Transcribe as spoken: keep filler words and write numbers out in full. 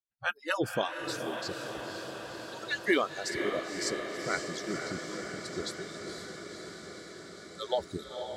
And hellfires, for example. Not everyone has to put up with some crap as good as just a lock-in.